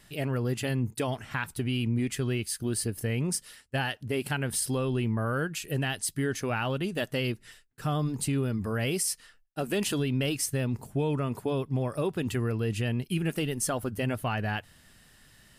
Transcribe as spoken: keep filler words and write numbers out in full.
and religion don't have to be mutually exclusive things, that they kind of slowly merge, and that spirituality that they've come to embrace eventually makes them, quote unquote, more open to religion, even if they didn't self-identify that.